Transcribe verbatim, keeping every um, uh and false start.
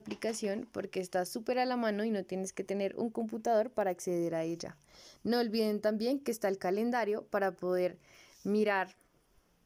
aplicación porque está súper a la mano y no tienes que tener un computador para acceder a ella. No olviden también que está el calendario para poder mirar